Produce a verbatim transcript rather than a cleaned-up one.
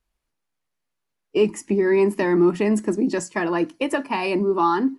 experience their emotions because we just try to like, it's okay and move on.